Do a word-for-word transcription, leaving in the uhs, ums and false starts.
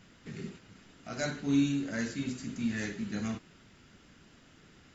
अगर कोई ऐसी स्थिति है कि जहां